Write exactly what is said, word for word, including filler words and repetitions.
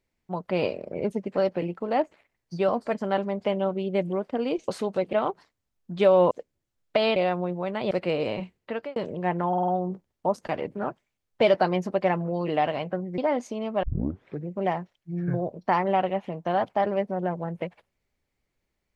como que ese tipo de películas. Yo personalmente no vi The Brutalist, o supe creo, yo, pero era muy buena y supe que creo que ganó Óscares, ¿no? Pero también supe que era muy larga, entonces ir al cine para una película mu- tan larga sentada, tal vez no la aguante.